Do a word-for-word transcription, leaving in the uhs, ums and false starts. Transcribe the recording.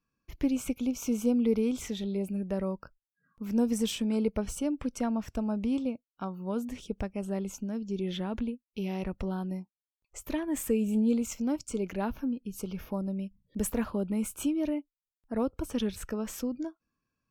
Пересекли всю землю рельсы железных дорог. Вновь зашумели по всем путям автомобили, а в воздухе показались вновь дирижабли и аэропланы. Страны соединились вновь телеграфами и телефонами, быстроходные стимеры, род пассажирского судна.